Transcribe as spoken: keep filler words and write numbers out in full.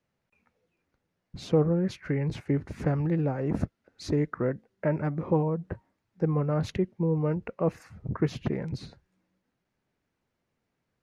Zoroastrians viewed family life sacred and abhorred the monastic movement of Christians.